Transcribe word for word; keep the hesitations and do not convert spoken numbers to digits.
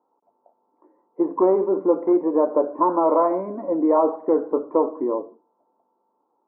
His grave is located at the Tamarain in the outskirts of Tokyo.